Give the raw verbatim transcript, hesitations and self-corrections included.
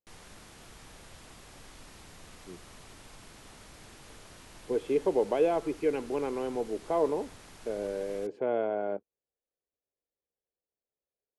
Pues sí, hijo, pues vaya aficiones buenas nos hemos buscado, ¿no? Eh, esa